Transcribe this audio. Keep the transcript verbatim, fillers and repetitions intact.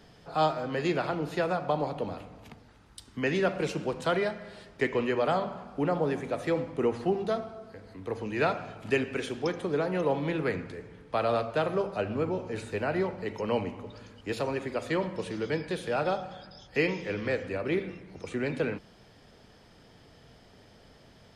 A medidas anunciadas vamos a tomar medidas presupuestarias que conllevarán una modificación profunda, en profundidad, del presupuesto del año dos mil veinte para adaptarlo al nuevo escenario económico. Y esa modificación posiblemente se haga en el mes de abril o posiblemente en el